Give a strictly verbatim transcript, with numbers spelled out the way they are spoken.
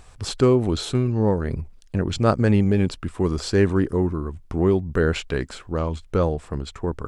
The stove was soon roaring, and it was not many minutes before the savory odor of broiled bear steaks roused Belle from his torpor.